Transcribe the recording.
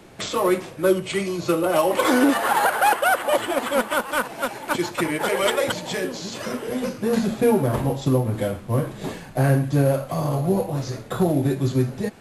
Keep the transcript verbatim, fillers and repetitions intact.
Sorry, no jeans allowed. Just kidding. Anyway, ladies and gents, there was a film out not so long ago, right? And, uh, oh, what was it called? It was with...